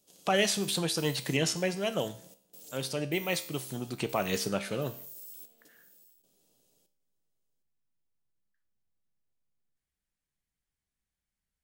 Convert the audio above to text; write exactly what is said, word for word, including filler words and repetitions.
Parece ser uma historinha de criança, mas não é não. É uma história bem mais profunda do que parece, não achou não?